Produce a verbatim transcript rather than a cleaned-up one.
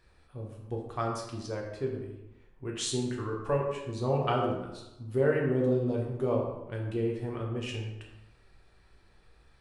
of Bolkonsky's activity, which seemed to reproach his own idleness, very readily let him go and gave him a mission